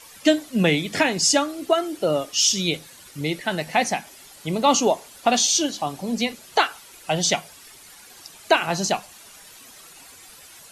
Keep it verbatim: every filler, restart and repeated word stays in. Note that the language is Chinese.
跟煤炭相关的事业，煤炭的开采，你们告诉我它的市场空间大还是小？大还是小？